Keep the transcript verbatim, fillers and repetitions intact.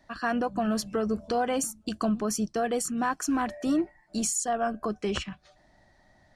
trabajando con los productores y compositores Max Martin y Savan Kotecha.